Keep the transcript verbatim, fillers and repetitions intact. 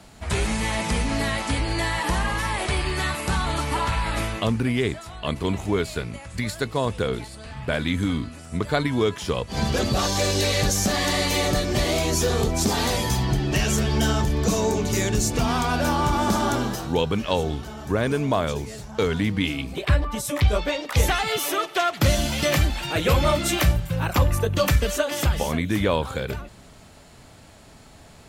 Andriette, Anton Goosen, Die Staccatos, Ballyhoo, Macaulay Workshop. The Buccaneers sang in a nasal twang. There's enough gold here to start on. Robin Old, Brandon Miles, Early B. Die antie soek de binken, sy soek de binken. 'n Jong oudjie, haar oudste dogter se sy. Bonnie de Jager.